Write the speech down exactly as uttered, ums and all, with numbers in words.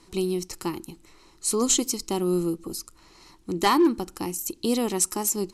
в тканях. Слушайте второй выпуск. В данном подкасте Ира рассказывает